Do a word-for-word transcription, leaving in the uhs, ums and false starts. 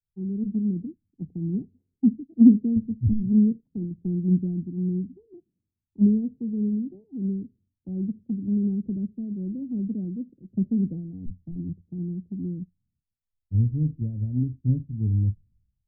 Onları bilmedim o konuyu. O yüzden çok bilgim yok tabii güncellendirilmeyi ama üniversite döneminde hani dergi çıkıbından arkadaşlar böyle hazır hazır kafa giderlerdi. Ben hatırlıyorum. Evet evet ya ben de şunu hatırlıyorum.